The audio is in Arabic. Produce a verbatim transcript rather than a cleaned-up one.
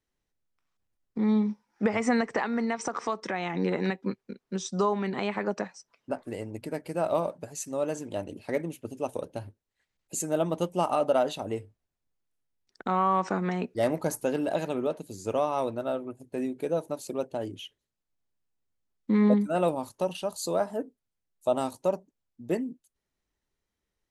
امم بحيث انك تأمن نفسك فترة، يعني لانك م- مش ضامن اي حاجة تحصل. لا، لان كده كده اه بحس ان هو لازم، يعني الحاجات دي مش بتطلع في وقتها، بحس ان لما تطلع اقدر اعيش عليها. اه يعني فهماك. ممكن استغل اغلب الوقت في الزراعه وان انا اعمل الحته دي وكده في نفس الوقت اعيش. لكن امم انا لو هختار شخص واحد، فانا هختار بنت